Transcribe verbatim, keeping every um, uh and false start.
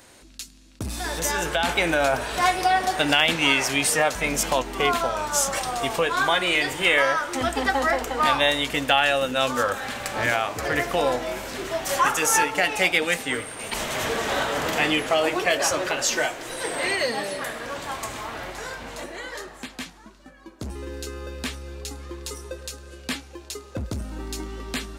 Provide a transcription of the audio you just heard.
This is back in the, the nineties, we used to have things called payphones. You put money in here, and then you can dial a number. Yeah, pretty cool. It just, you can't take it with you. And you'd probably catch some kind of strep.